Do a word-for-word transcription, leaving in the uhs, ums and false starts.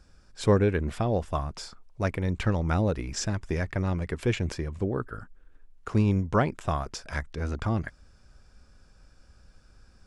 Sordid and foul thoughts, like an internal malady, sap the economic efficiency of the worker. Clean, bright thoughts act as a tonic.